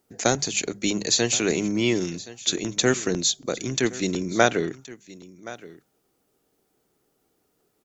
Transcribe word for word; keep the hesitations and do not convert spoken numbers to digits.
advantage of being essentially immune to interference by intervening matter.